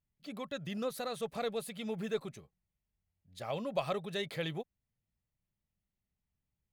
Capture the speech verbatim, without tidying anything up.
କି ଗୋଟେ ଦିନସାରା ସୋଫାରେ ବସିକି ମୁଭି ଦେଖୁଚୁ? ଯାଉନୁ ବାହାରକୁ ଯାଇ ଖେଳିବୁ?